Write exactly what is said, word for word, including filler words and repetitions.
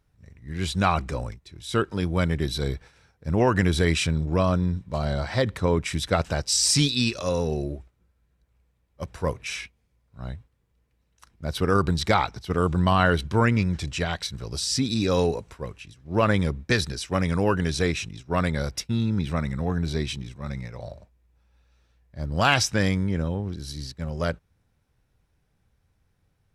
You're just not going to. Certainly when it is a an organization run by a head coach who's got that C E O approach, right? That's what Urban's got. That's what Urban Meyer is bringing to Jacksonville, the C E O approach. He's running a business, running an organization. He's running a team. He's running an organization. He's running it all. And the last thing, you know, is he's going to let